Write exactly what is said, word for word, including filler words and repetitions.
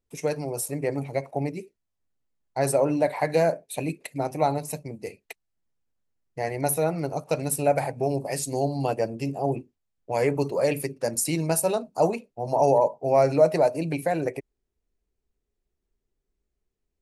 في شويه ممثلين بيعملوا حاجات كوميدي، عايز اقول لك حاجه تخليك معتول على نفسك من الضحك. يعني مثلا من اكتر الناس اللي انا بحبهم وبحس ان هم جامدين قوي وهيبقوا تقال في التمثيل مثلا قوي، هم هو هو دلوقتي بقى تقيل بالفعل، لكن